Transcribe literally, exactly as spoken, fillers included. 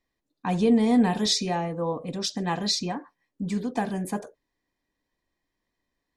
Aieneen harresia edo erosten harresia judutarrentzat